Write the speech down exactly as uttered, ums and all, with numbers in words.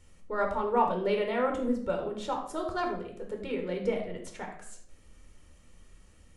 whereupon Robin laid an arrow to his bow and shot so cleverly that the deer lay dead in its tracks.